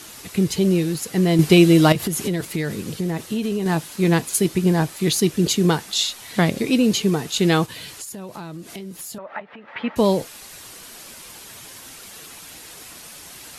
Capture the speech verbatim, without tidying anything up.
continues, and then daily life is interfering. You're not eating enough. You're not sleeping enough. You're sleeping too much. Right. You're eating too much, you know. So, um, and so I think people